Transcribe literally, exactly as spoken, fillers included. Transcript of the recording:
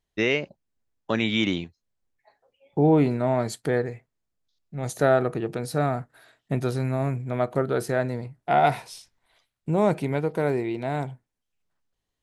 de onigiri. Uy, no, espere. No está lo que yo pensaba. Entonces no, no me acuerdo de ese anime. Ah, no, aquí me toca adivinar.